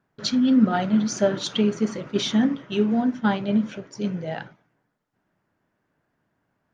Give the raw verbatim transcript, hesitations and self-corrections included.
Searching in binary search trees is efficient, you won't find any fruits in there.